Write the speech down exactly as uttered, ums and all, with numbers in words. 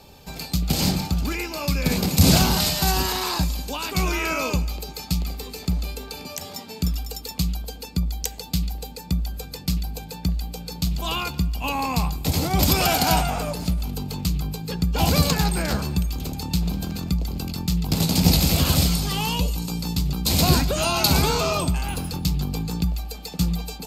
Reloading! Ah! Watch Screw you! Fuck off! Don't stand there!